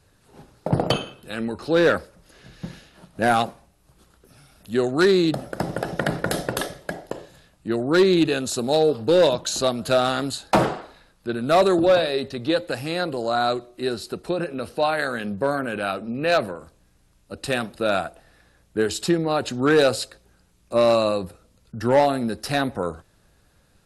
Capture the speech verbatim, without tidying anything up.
And we're clear. Now, you'll read, you'll read in some old books sometimes that another way to get the handle out is to put it in a fire and burn it out. Never attempt that. There's too much risk of drawing the temper.